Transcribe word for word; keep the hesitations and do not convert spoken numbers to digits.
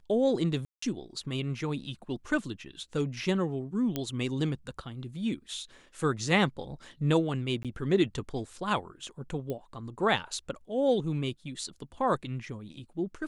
All individuals may enjoy equal privileges, though general rules may limit the kind of use. For example, no one may be permitted to pull flowers or to walk on the grass, but all who make use of the park enjoy equal privileges.